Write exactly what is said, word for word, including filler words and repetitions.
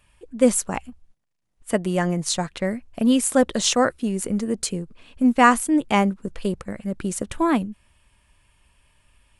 "This way," said the young instructor, and he slipped a short fuse into the tube and fastened the end with paper and a piece of twine.